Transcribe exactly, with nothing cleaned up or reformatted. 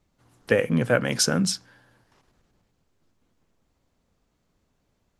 thing, if that makes sense.